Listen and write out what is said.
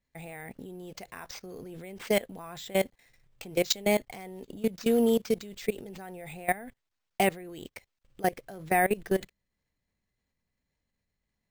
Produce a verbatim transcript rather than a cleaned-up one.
your hair. You need to absolutely rinse it, wash it, condition it, and you do need to do treatments on your hair every week. Like a very good